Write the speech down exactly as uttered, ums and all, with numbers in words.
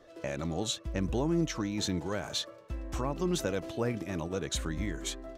animals, and blowing trees and grass, problems that have plagued analytics for years.